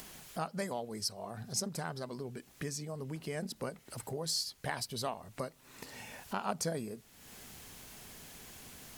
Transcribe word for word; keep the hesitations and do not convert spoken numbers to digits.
Uh, they always are. Sometimes I'm a little bit busy on the weekends, but of course, pastors are. But I'll tell you,